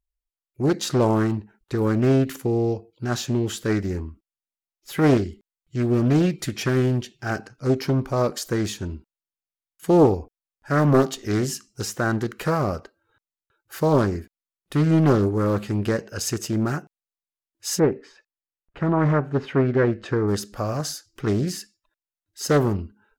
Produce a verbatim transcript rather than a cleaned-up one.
Which line do I need for National Stadium? three. You will need to change at Outram Park Station. four. How much is the standard card? five. Do you know where I can get a city map? six. Can I have the three-day tourist pass, please? seven.